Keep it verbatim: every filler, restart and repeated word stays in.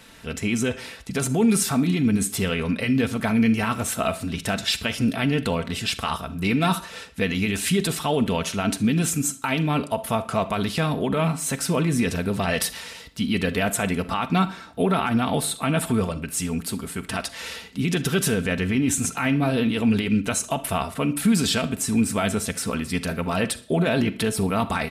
Ihre These, die das Bundesfamilienministerium Ende vergangenen Jahres veröffentlicht hat, sprechen eine deutliche Sprache. Demnach werde jede vierte Frau in Deutschland mindestens einmal Opfer körperlicher oder sexualisierter Gewalt, die ihr der derzeitige Partner oder einer aus einer früheren Beziehung zugefügt hat. Jede dritte werde wenigstens einmal in ihrem Leben das Opfer von physischer bzw. sexualisierter Gewalt oder erlebte sogar beides.